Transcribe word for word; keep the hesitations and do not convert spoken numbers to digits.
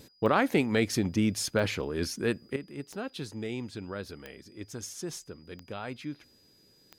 What I think makes Indeed special is that it, it's not just names and resumes. It's a system that guides you through